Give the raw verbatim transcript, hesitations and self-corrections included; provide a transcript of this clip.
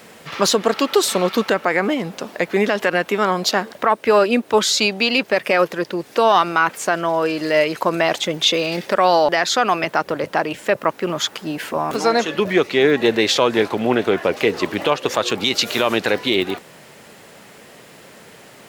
Ma soprattutto sono tutte a pagamento e quindi l'alternativa non c'è. Proprio impossibili, perché oltretutto ammazzano il, il commercio in centro. Adesso hanno aumentato le tariffe, è proprio uno schifo. Non c'è dubbio che io dia dei soldi al comune con i parcheggi, piuttosto faccio dieci chilometri a piedi.